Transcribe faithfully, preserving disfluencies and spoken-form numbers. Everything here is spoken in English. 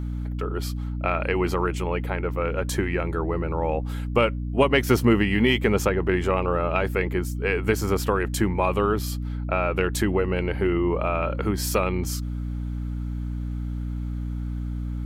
actors. Uh, it was originally kind of a, a two younger women role. But what makes this movie unique in the psychobilly genre, I think, is uh, this is a story of two mothers. Uh, they're two women who uh, whose sons